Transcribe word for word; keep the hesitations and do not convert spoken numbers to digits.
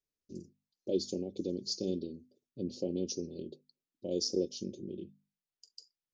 based on academic standing and financial need by a selection committee.